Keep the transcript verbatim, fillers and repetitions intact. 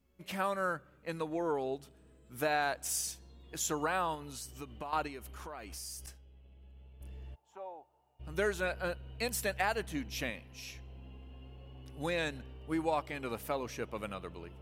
encounter in the world that surrounds the body of Christ. So there's an instant attitude change when we walk into the fellowship of another believer.